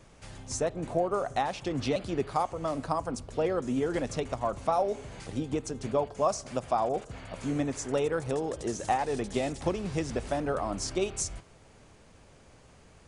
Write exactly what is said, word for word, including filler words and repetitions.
Second quarter, Ashton Jenke, the Copper Mountain Conference Player of the Year, going to take the hard foul, but he gets it to go plus the foul. A few minutes later, Hill is at it again, putting his defender on skates.